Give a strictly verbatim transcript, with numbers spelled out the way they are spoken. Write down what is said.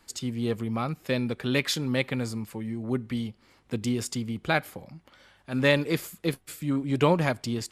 T V every month, then the collection mechanism for you would be the D S T V platform. And then if if you, you don't have D S